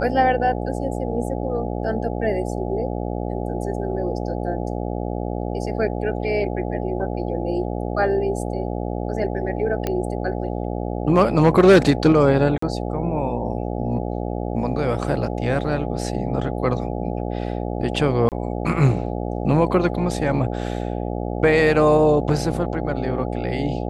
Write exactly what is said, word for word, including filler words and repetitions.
Pues la verdad, o sea, se me hizo como un tanto predecible, entonces no me gustó tanto. Ese fue, creo que, el primer libro que yo leí. ¿Cuál leíste? O sea, el primer libro que leíste, ¿cuál fue? No me, no me acuerdo del título, era algo así como Un mundo debajo de la tierra, algo así, no recuerdo. De hecho, no me acuerdo cómo se llama. Pero pues ese fue el primer libro que leí.